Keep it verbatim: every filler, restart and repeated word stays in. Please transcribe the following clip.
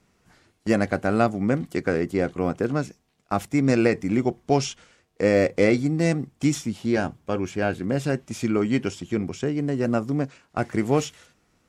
για να καταλάβουμε και, και οι ακροατές μας αυτή η μελέτη, λίγο πώς ε, έγινε, τι στοιχεία παρουσιάζει μέσα, τη συλλογή των στοιχείων πώς έγινε, για να δούμε ακριβώς